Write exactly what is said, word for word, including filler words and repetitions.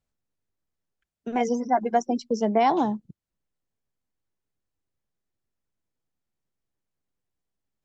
Mas você sabe bastante coisa dela?